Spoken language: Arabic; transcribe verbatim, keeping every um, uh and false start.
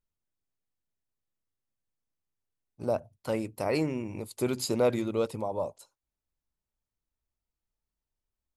لا، طيب تعالي نفترض سيناريو دلوقتي مع بعض.